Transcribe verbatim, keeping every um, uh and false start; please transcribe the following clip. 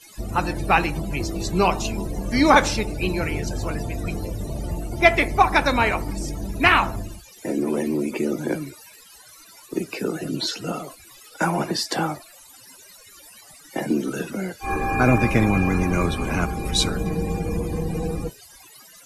have the valid business, not you. You have shit in your ears as well as between you. Get the fuck out of my office, now! And when we kill him, we kill him slow. I want his tongue and liver. I don't think anyone really knows what happened for certain.